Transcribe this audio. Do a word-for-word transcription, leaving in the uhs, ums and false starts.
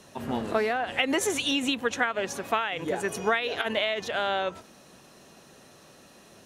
Oh yeah, and this is easy for travelers to find because yeah. it's right on the edge of